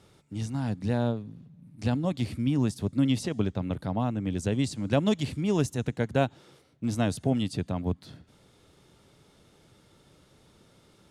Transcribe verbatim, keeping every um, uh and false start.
не знаю, для, для многих милость, вот, ну не все были там наркоманами или зависимыми, для многих милость — это когда, не знаю, вспомните там вот